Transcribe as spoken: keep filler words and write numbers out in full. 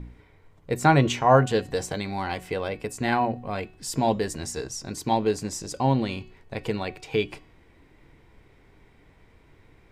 it's not in charge of this anymore. I feel like it's now like small businesses and small businesses only that can like take